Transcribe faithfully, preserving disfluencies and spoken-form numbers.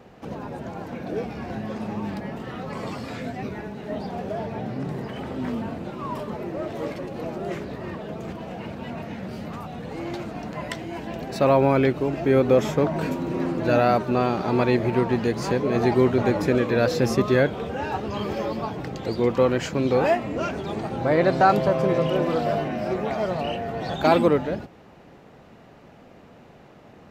আসসালামু আলাইকুম প্রিয় দর্শক, যারা আপনার আমার এই ভিডিওটি দেখছেন, এই যে গরুটি দেখছেন এটি রাজশাহী সিটি হাট। তো গরুটা অনেক সুন্দর ভাই। এটার দাম চাচ্ছেন কত? গরুটা কার গরুটা?